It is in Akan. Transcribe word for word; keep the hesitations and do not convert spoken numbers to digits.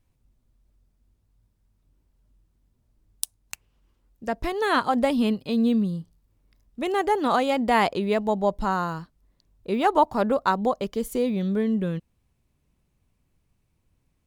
Dapɛn a ɔda hɛn enyim yi, Benada na ɔyɛ da a ewia bɔbɔ paa. Ewia bɔkɔ do abɔ ekesi ewimber ndon.